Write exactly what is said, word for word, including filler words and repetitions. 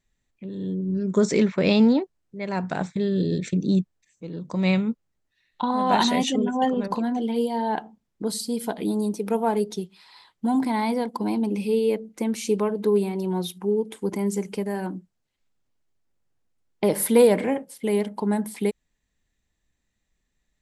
الجزء الفوقاني نلعب بقى في ال... في الإيد، في الكمام. أنا اه انا بعشق عايزه اللي الشغل في هو الكمام الكمام جدا. اللي هي، بصي ف... يعني انتي برافو عليكي. ممكن عايزه الكمام اللي هي بتمشي برضو يعني مظبوط وتنزل كده. آه، فلير فلير كمام فلير.